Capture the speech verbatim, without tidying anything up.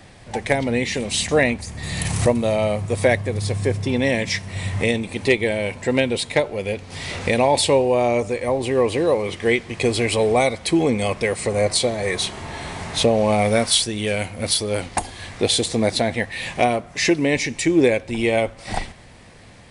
The combination of strength from the the fact that it's a fifteen inch and you can take a tremendous cut with it, and also uh, the L zero zero is great because there's a lot of tooling out there for that size. So uh, that's the uh, that's the the system that's on here. Uh, should mention too that the uh,